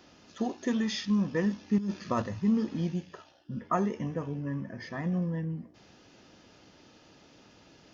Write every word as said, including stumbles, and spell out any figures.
aristotelischen Weltbild war der Himmel ewig und alle Änderungen Erscheinungen